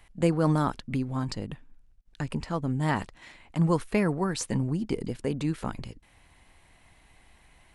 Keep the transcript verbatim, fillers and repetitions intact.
They will not be wanted. I can tell them that, and will fare worse than we did if they do find it.